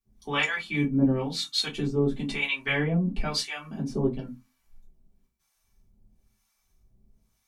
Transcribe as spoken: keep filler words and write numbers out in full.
lighter-hued minerals such as those containing barium, calcium, and silicon.